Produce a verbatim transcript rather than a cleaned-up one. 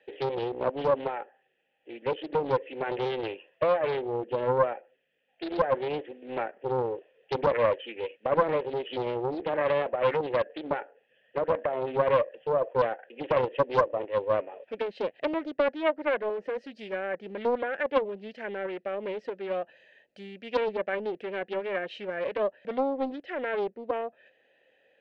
အစီအစဉ်နောက်ပြီးတော့မှဒီလက်ရှိလုပ်တဲ့စီမံကိန်းတွေအဲ့အရာကိုကျွန်တော်တို့ကတိကျရင်းဆိုပြီးမှသူတို့တင်ပြရရှိတယ်။ဘာကြောင့်လဲဆိုလို့ရှိရင်ဝန်ကြီးဌာနတွေကဘာလို့လဲတိမနောက်တော့တောင်းရတဲ့အစိုးရဖွဲ့အကြီးစားကိုဆက်ပြီးတော့ပန်ထောက်ရမှာဟုတ်ကဲ့ရှင် N L D ပါတီကခုတော့ဆဲစုကြည်ကဒီမလိုလားအပ်တဲ့ဝန်ကြီးဌာနတွေပေါင်းမယ်ဆိုပြီးတော့ဒီပြီးခဲ့တဲ့ရက်ပိုင်းတွေအတွင်းကပြောခဲ့တာရှိပါတယ်အဲ့တော့ဘယ်လိုဝန်ကြီးဌာနတွေပူးပေါင်း